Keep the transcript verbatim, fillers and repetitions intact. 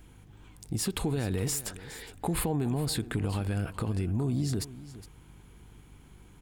Ils se trouvaient à l'est, conformément à ce que leur avait accordé Moïse.